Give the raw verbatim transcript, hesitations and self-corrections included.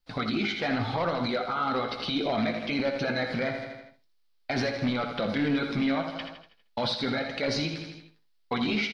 hogy Isten haragja árad ki a megtéretlenekre, ezek miatt a bűnök miatt, az következik, hogy Isten